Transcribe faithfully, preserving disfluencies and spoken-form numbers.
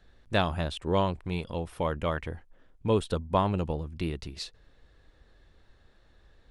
Thou hast wronged me, O Far Darter, most abominable of deities.